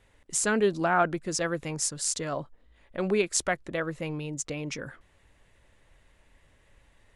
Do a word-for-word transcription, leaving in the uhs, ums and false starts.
It sounded loud because everything's so still, and we expect that everything means danger.